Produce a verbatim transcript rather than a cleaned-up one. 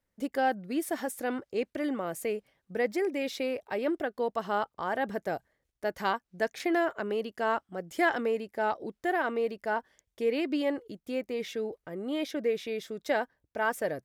द्व्यधिक द्विसहस्रं एप्रिल् मासे ब्रज़िल् देशे अयं प्रकोपः आरभत तथा दक्षिण अमेरिका, मध्य अमेरिका, उत्तर अमेरिका, केरिबियन् इत्येतेषु अन्येषु देशेषु च प्रासरत्।